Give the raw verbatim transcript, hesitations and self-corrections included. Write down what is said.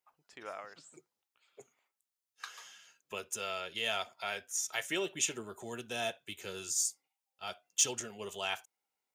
two hours. But uh, yeah, I, I feel like we should have recorded that because uh, children would have laughed